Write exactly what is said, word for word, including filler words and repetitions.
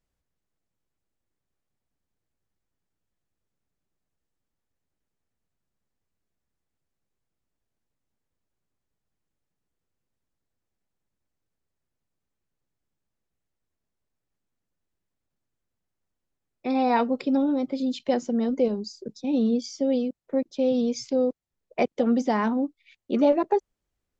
É algo que no momento a gente pensa, meu Deus, o que é isso e por que isso é tão bizarro? E daí vai passar.